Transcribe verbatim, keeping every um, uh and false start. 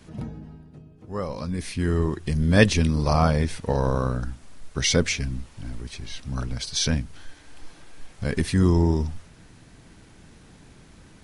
Well, and if you imagine life or perception, uh, which is more or less the same, uh, if you